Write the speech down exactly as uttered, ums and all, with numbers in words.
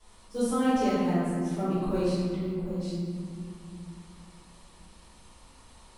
Society advances from equation to equation.